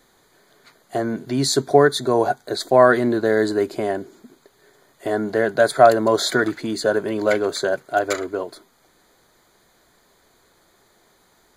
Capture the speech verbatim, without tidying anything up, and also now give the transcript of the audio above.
And these supports go as far into there as they can. And that's probably the most sturdy piece out of any Lego set I've ever built.